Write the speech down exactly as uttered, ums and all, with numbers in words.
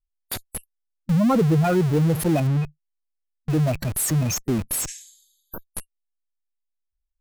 Muhammadu Buhari bụ onye Fulani dị na Katsina steeti.